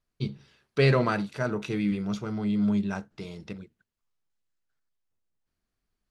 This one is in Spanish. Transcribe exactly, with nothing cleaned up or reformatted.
Sí, pero marica, lo que vivimos fue muy, muy latente, muy